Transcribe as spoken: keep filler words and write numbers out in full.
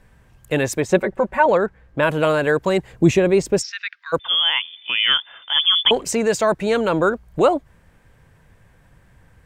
In a specific propeller mounted on that airplane, we should have a specific R P M. If you don't see this R P M number, well,